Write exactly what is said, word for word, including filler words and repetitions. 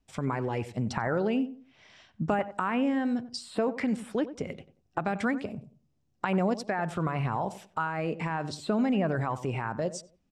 from my life entirely, but I am so conflicted about drinking. I know it's bad for my health. I have so many other healthy habits.